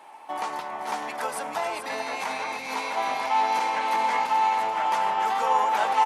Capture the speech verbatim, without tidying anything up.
Because maybe you're gonna be